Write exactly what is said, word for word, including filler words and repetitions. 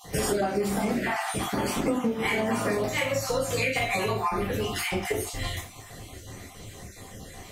So I was so scared that I don't want to be like this.